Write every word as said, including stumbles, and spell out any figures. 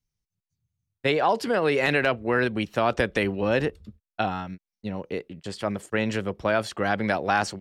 They ultimately ended up where we thought that they would. Um, you know, it, just on the fringe of the playoffs, grabbing that last